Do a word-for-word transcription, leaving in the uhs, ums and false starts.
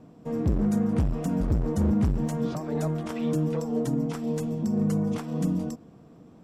Summing up people.